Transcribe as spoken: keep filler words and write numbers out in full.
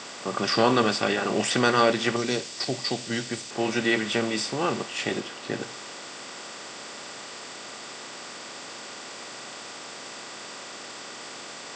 Kanka şu anda mesela yani Osimhen harici böyle çok çok büyük bir futbolcu diyebileceğim bir isim var mı şeyde Türkiye'de?